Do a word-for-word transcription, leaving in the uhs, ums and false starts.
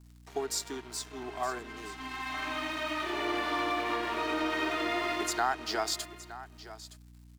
towards students who are in need. It's not just, it's not just